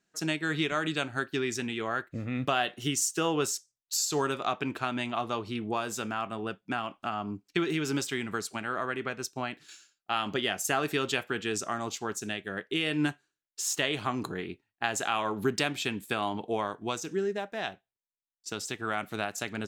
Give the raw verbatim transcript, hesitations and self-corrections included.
Schwarzenegger. He had already done Hercules in New York, mm-hmm. but he still was sort of up and coming, although he was a Mount, Mount um, he, he was a Mister Universe winner already by this point. Um, but yeah, Sally Field, Jeff Bridges, Arnold Schwarzenegger in Stay Hungry as our redemption film, or was it really that bad? So stick around for that segment.